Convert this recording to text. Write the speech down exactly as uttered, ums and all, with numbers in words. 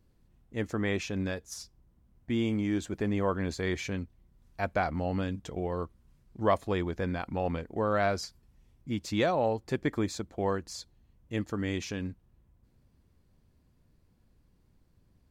information that's being used within the organization at that moment or roughly within that moment. Whereas E T L typically supports information